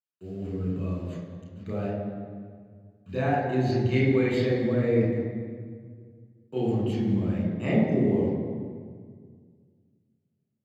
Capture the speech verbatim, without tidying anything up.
over and above. But that is a gateway segue over to my ankle